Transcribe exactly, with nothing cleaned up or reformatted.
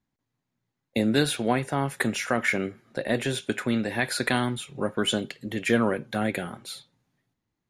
In this Wythoff construction, the edges between the hexagons represent degenerate digons.